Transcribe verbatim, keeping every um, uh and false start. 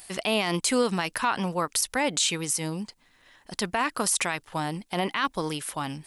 Give Anne two of my cotton warp spreads, she resumed, a tobacco stripe one and an apple leaf one.